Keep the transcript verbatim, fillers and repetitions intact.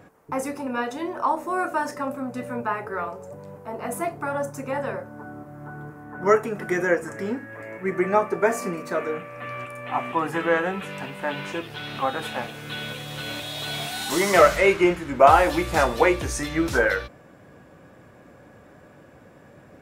As you can imagine, all four of us come from different backgrounds, and ESSEC brought us together. Working together as a team, we bring out the best in each other. Our perseverance and friendship got us here. Bringing our A game to Dubai, we can't wait to see you there.